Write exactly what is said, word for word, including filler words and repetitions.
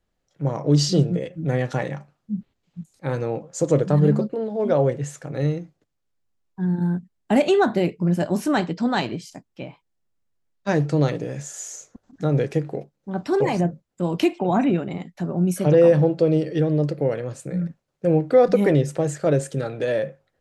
まあ、美味しいんで、うんうんなんやかんや。うん。あの、外で食べるこなるほどとの方ね。が多いですかね。あー、あれ、今ってごめんなさい、お住まいって都内でしたっけ？はい、都内です。なんで結構、なんか都内だそうですね。と結構あるよね。多分お店カレー、とかも。本当にいろんなところがありますね。うん。でも僕は特ね。にスパイスカレー好きなんで、